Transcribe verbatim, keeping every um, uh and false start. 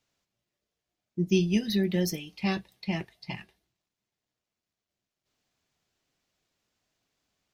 The user does a tap tap tap